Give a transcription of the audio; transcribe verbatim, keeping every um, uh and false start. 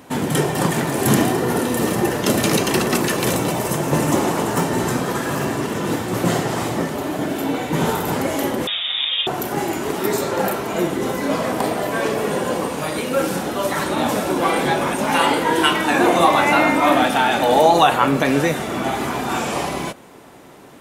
係咯，我話埋晒，我話埋晒啊！我話肯定先。